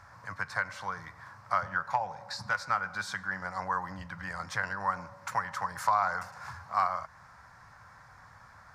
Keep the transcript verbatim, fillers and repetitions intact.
and potentially uh, your colleagues. That's not a disagreement on where we need to be on January first, twenty twenty-five. Uh,